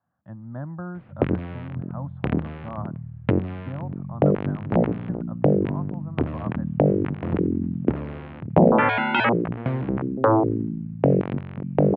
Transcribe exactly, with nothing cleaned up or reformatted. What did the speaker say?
and members of the same household of God, built on the foundation of the apostles and the prophets.